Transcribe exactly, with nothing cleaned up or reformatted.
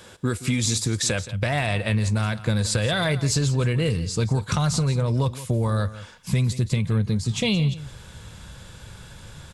refuses to accept bad and is not going to say, all right, this is what it is. Like, we're constantly going to look for things to tinker and things to change.